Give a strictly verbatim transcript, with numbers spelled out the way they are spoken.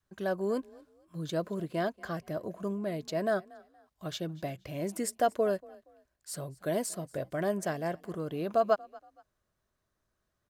ताका लागून म्हज्या भुरग्याक खातें उगडूंक मेळचें ना अशें बेठेंच दिसता पळय. सगळें सोंपेपणान जाल्यार पुरो रे बाबा.